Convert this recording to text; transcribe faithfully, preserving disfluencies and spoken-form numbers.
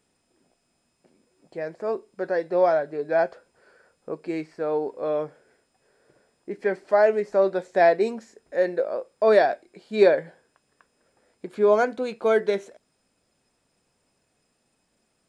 cancel, but I don't want to do that. Okay, so uh, if you're fine with all the settings, and uh, oh yeah, here, if you want to record this